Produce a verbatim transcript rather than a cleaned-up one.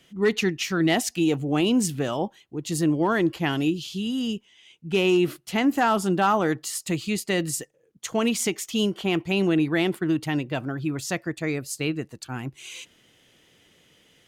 Richard Chernesky of Waynesville, which is in Warren County, he gave ten thousand dollars to Husted's twenty sixteen campaign when he ran for lieutenant governor. He was Secretary of State at the time.